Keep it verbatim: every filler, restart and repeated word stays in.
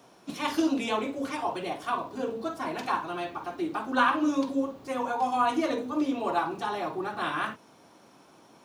แค่ครึ่งเดียวนี่กูแค่ออกไปแดกข้าวกับเพื่อนกูก็ใส่หน้ากากอนามัยปกติปะกูล้างมือกูเจลแอลกอฮอล์อะไรที่อะไรกูก็มีหมดอ่ะมึงจะอะไรกับกูนักหนา